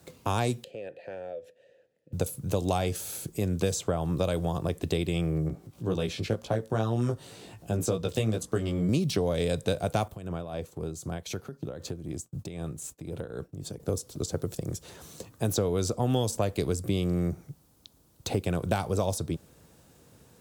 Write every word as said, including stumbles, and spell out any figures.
I can't have the the life in this realm that I want, like the dating relationship type realm. And so the thing that's bringing me joy at the, at that point in my life was my extracurricular activities, dance, theater, music, those those type of things. And so it was almost like it was being taken out. That was also being